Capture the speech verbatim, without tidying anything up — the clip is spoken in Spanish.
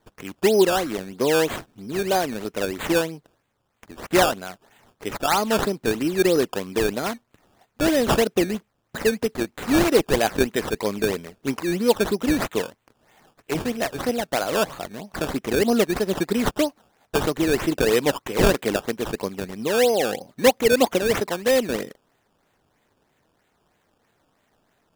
escritura y en dos mil años de tradición cristiana, estábamos en peligro de condena, deben ser peli- gente que quiere que la gente se condene, incluido Jesucristo. Esa es la, esa es la paradoja, ¿no? O sea, si creemos lo que dice Jesucristo, eso quiere decir que debemos querer que la gente se condene. No, no queremos que nadie se condene.